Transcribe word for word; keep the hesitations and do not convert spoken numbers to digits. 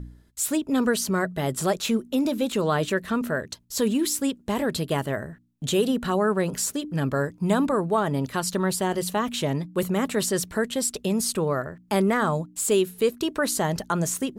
Sleep Number Smart Beds let you individualize your comfort so you sleep better together. J D Power ranks Sleep Number number one in customer satisfaction with mattresses purchased in-store. And now, save fifty percent on the Sleep